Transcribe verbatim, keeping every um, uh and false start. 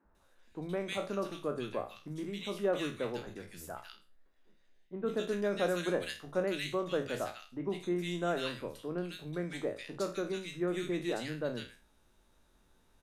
동맹 파트너 국가들과 긴밀히 협의하고 있다고 밝혔습니다. 인도 태평양 사령부는 북한의 이번 발사가 미국 개인이나 영토 또는 동맹국에 즉각적인 위협이 되지 않는다는